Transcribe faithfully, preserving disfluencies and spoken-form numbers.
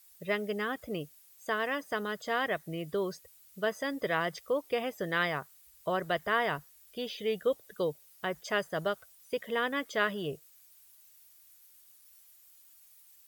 रंगनाथ ने, सारा समाचार अपने दोस्त, वसंतराज को कह सुनाया, और बताया, कि श्रीगुप्त को, अच्छा सबक सिखलाना चाहिए।